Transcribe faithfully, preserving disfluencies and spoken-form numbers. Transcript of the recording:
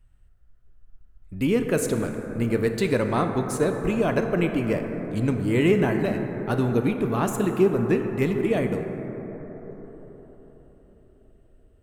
Dear customer, நீங்க வெற்றிகரமா புக்ஸை ப்ரீ ஆர்டர் பண்ணிட்டீங்க. இன்னும் ஏழே நாள்ல அது உங்க வீட்டு வாசலுக்கே வந்து டெலிவரி ஆயிடும்.